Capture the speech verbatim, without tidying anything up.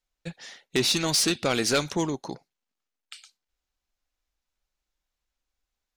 est financé par les impôts locaux.